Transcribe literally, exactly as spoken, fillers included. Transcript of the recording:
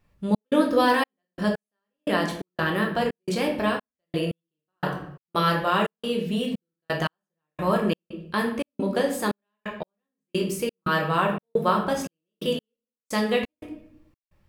मुगलों द्वारा लगभग सारे राजपूताना पर विजय प्राप्त कर लेने के बाद मारवाड़ के वीर दुर्गादास राठौर ने अंतिम मुगल सम्राट औरंगज़ेब से मारवाड़ को वापस लेने के लिए संगठित